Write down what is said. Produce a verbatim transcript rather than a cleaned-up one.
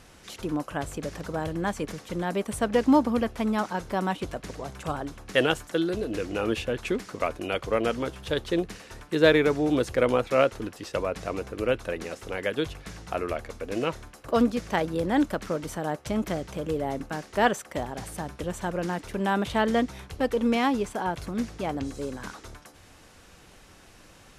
ዲሞክራሲ በተግባርና ሴቶችና ቤተሰብ ደግሞ በሁለተኛው አጋማሽ ይጠብቋቸዋል። ጤና ይስጥልን፣ እንደምናመሻችሁ ክቡራትና ክቡራን አድማጮቻችን የዛሬ ረቡዕ መስከረም አስራ አራት ሁለት ሺህ ሰባት ዓመተ ምህረት ተረኛ አስተናጋጆች አሉላ ከበደና ቆንጂት ታየነን ከፕሮዲውሰራችን ከቴሌላይም ባክ ጋር እስከ አራት ሰዓት ድረስ አብረናችሁ እናመሻለን። በቅድሚያ የሰዓቱን የዓለም ዜና።